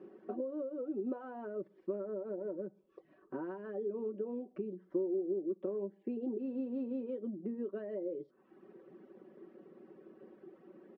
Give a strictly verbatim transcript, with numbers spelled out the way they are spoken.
Ma faim, allons donc, il faut en finir du reste.